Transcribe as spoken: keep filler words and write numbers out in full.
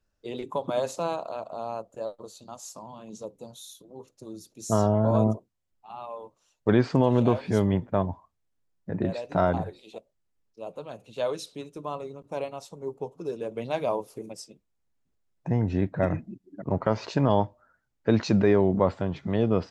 ele começa a, a ter alucinações, a ter uns surtos Ah, psicóticos, tal, por isso o que nome já do é o filme, espírito então. Hereditário. hereditário, que já, exatamente, que já é o espírito maligno querendo assumir o corpo dele. É bem legal o filme, assim. Entendi, cara. Nunca assisti, não. Ele te deu bastante medo,